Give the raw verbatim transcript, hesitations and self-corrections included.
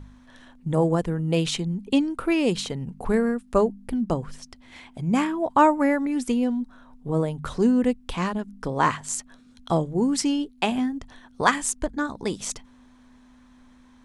No other nation in creation queerer folk can boast, and now our rare museum will include a cat of glass, a woozy, and, last but not least,